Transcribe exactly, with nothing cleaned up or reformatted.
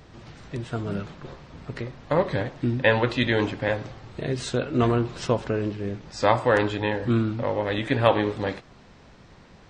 in some other. Okay. Okay. Mm. And what do you do in Japan? Yeah, it's a normal software engineer. Software engineer. Mm. Oh wow! You can help me with my